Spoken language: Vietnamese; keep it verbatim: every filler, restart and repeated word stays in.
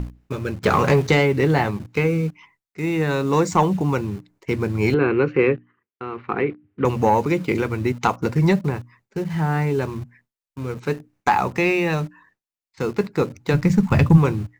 mà mình chọn ăn chay để làm cái cái, ơ, lối sống của mình thì mình nghĩ là nó sẽ, ờ, phải đồng bộ với cái chuyện là mình đi tập là thứ nhất nè. Thứ hai là mình phải tạo cái, ơ, sự tích cực cho cái sức khỏe của mình.